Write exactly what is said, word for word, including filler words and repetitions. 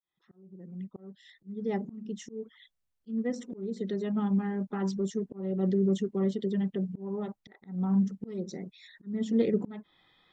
ভালো হবে। মনে করো আমি যদি এখন কিছু ইনভেস্ট করি, সেটা যেন আমার পাঁচ বছর পরে বা দুই বছর পরে সেটা যেন একটা বড় একটা অ্যামাউন্ট হয়ে যায়। আমি আসলে এরকম